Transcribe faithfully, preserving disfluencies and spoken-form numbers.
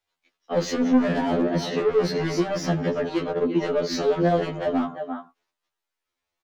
El seu funeral es féu a l'església de Santa Maria de Rovira a Barcelona l'endemà.